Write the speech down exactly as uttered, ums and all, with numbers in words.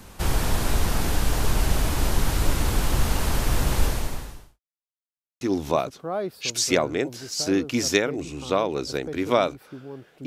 elevado, especialmente se quisermos usá-las em privado.